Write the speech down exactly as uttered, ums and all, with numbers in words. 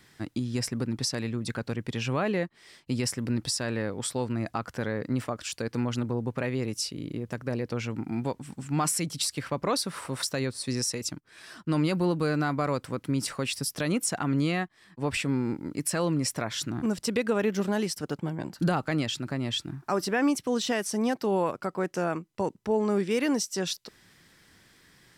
И если бы написали люди, которые переживали, и если бы написали условные акторы, не факт, что это можно было бы проверить и так далее, тоже в масса этических вопросов встает в связи с этим. Но мне было бы наоборот, вот Митя хочет отстраниться, а мне, в общем, и целом не страшно. Но в тебе говорит журналист в этот момент. Да, конечно, конечно. А у тебя, Мить, получается, нету какой-то полной уверенности, что...